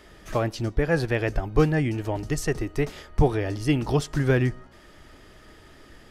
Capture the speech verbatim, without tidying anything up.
Florentino Pérez verrait d'un bon œil une vente dès cet été pour réaliser une grosse plus-value.